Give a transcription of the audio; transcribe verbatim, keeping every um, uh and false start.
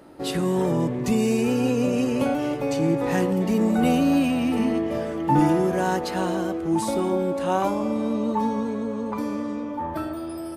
โชคดีที่แผ่นดินนี้มีราชาผู้ทรงธรรม